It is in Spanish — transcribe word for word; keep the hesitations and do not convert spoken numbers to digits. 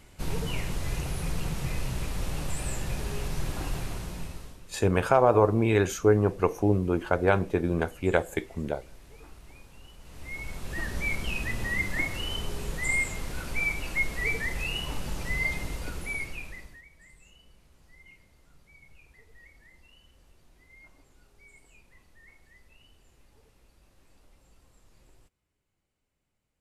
Semejaba dormir el sueño profundo y jadeante de una fiera fecundada.